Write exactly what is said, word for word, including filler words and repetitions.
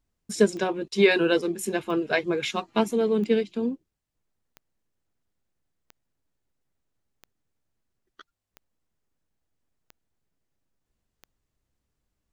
Muss ich das interpretieren oder so ein bisschen davon, sag ich mal, geschockt warst oder so in die Richtung?